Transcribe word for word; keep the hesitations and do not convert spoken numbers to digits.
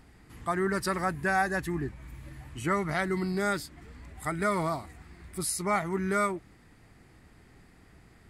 قالوا لا تالغدا عاد تولد، جاو بحالهم الناس خلاوها في الصباح ولاو